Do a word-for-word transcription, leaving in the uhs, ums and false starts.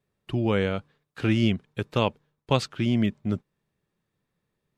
tuaja krijim etap pas krijimit në